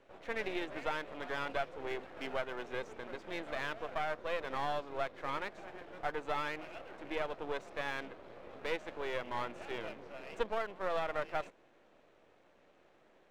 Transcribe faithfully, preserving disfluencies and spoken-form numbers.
Trinity is designed from the ground up to be weather resistant. This means the amplifier plate and all the electronics are designed to be able to withstand basically a monsoon. It's important for a lot of our customers